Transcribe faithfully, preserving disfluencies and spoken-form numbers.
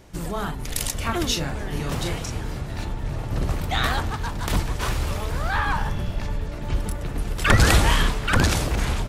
One, capture the objective.